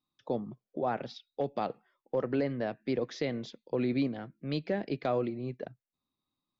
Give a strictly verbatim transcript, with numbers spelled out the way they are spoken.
com quars, òpal, hornblenda, piroxens, olivina, mica i caolinita.